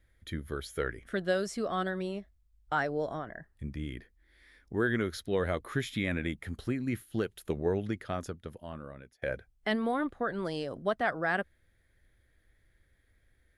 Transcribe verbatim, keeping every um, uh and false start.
to verse thirty. For those who honor me, I will honor. Indeed. We're going to explore how Christianity completely flipped the worldly concept of honor on its head. And more importantly, what that radical